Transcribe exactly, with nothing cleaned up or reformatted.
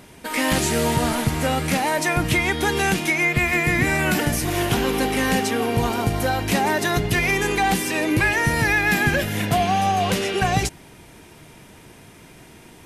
어떡하죠 깊은 눈길을 어떡하죠 어떡하죠 뛰는 가슴을